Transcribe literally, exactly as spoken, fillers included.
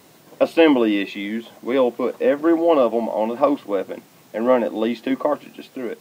assembly issues, we'll put every one of them on a host weapon and run at least two cartridges through it.